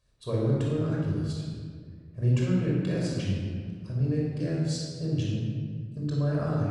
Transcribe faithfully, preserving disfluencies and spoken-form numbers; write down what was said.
So I went to an oculist, and he turned a gas engine, I mean a gas engine, into my eye.